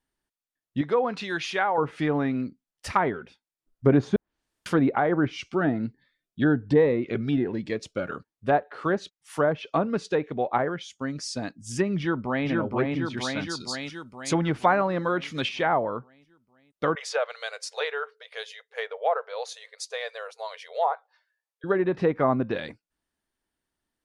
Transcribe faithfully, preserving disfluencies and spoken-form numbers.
You go into your shower feeling tired, but as soon as for the Irish Spring, your day immediately gets better. That crisp, fresh, unmistakable Irish Spring scent zings your brain your and awakens your, your, brain, your senses. Your brain, so when you finally emerge from the shower, thirty-seven minutes later, because you pay the water bill so you can stay in there as long as you want, you're ready to take on the day.